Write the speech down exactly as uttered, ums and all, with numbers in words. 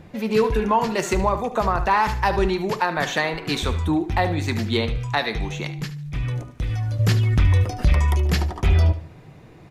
Vidéo tout le monde, laissez-moi vos commentaires, abonnez-vous à ma chaîne et surtout, amusez-vous bien avec vos chiens.